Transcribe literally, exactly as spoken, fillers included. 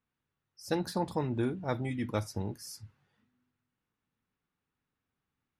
cinq cent trente-deux avenue du Brassens